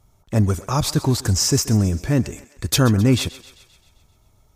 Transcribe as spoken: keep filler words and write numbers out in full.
And with obstacles consistently impending, determination